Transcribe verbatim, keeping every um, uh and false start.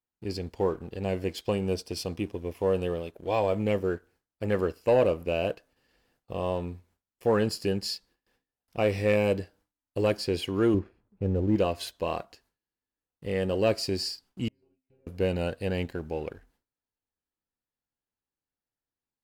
is important. And I've explained this to some people before, and they were like, wow, I've never, I never thought of that. Um, for instance, I had Alexis Roof in the leadoff spot, and Alexis have been a, an anchor bowler.